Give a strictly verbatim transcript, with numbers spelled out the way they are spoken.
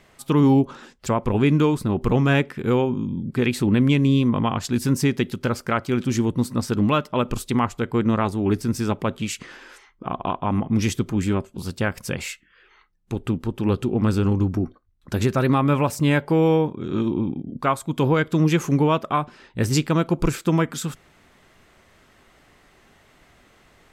nástrojů, třeba pro Windows nebo pro Mac, jo, který jsou neměnný, máš licenci, teď to teda zkrátili tu životnost na sedm let, ale prostě máš to jako jednorázovou licenci, zaplatíš a, a, a můžeš to používat v podstatě jak chceš po, tu, po tuhletu omezenou dobu. Takže tady máme vlastně jako ukázku toho, jak to může fungovat a já si říkám, jako proč v tom Microsoft